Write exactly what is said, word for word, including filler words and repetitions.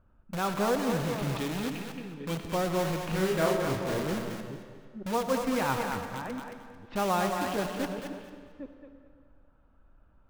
Now, Guardian, he continued, when Spargo had carried out his favor, what would be after? Shall I suggest it?